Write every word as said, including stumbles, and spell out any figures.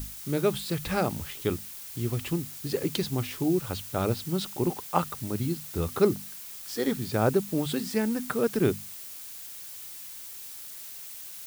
مےٚ گوٚو سیٹھاہ مشکل یہ وچھن ز أکس مشہوٗر ہسپتالس منٛز کوٚرکھ اکھ مریض دٲخل صرف زیادٕ پونٛسہٕ زیننہٕ خٲطرٕ۔